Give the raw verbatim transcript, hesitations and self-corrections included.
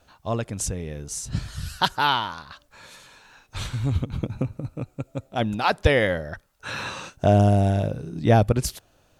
All I can say is, ha ha. I'm not there. Uh, yeah, but it's